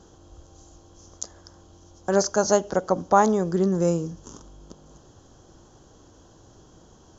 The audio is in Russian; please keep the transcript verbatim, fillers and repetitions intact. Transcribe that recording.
рассказать про компанию greenway